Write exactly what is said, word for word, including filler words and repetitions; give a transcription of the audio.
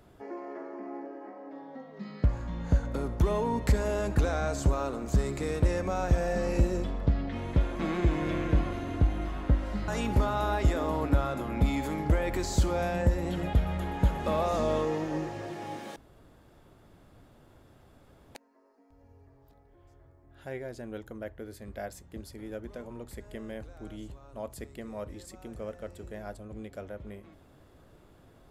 A broken glass while I'm thinking in my head. mm. I ain't my own, I don't even break a sweat. Oh, hi guys and welcome back to this entire Sikkim series. अभी तक हम लोग सिक्किम में पूरी north Sikkim और east Sikkim cover कर चुके हैं। आज हम लोग निकल रहे हैं अपनी